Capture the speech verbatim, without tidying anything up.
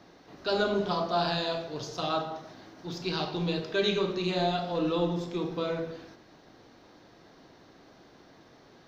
कलम उठाता है और साथ उसके हाथों में हथकड़ी होती है और लोग उसके ऊपर